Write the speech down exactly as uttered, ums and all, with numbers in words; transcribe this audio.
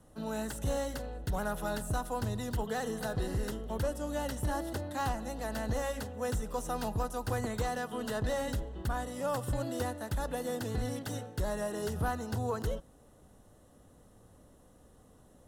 Mweske mwana falsafo medimpo gari za bei. Mobeto gari safi kaya nenga na nei. Wezi kosa mokoto kwenye gari vunja bei. Mario fundi hata kabla ya miliki. Gari ya Rayvanny nguo nye